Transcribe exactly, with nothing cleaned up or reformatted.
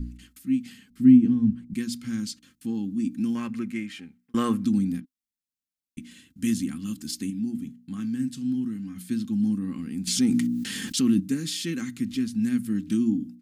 Free, free um guest pass for a week, no obligation. Love doing that. Busy, I love to stay moving. My mental motor and my physical motor are in sync. So the desk shit I could just never do.